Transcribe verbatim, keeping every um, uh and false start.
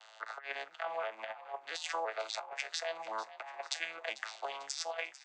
Create a window, destroy those objects, and we're back to a clean slate.